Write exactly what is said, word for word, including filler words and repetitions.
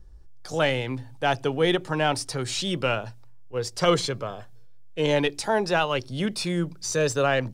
claimed that the way to pronounce Toshiba was Toshiba. And it turns out like YouTube says that I am